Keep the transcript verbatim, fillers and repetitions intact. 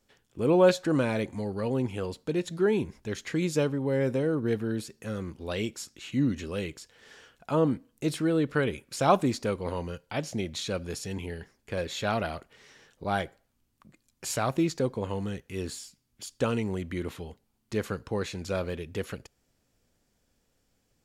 A little less dramatic, more rolling hills, but it's green. There's trees everywhere. There are rivers, um, lakes, huge lakes. Um, it's really pretty. Southeast Oklahoma, I just need to shove this in here because shout out, like Southeast Oklahoma is stunningly beautiful. Different portions of it at different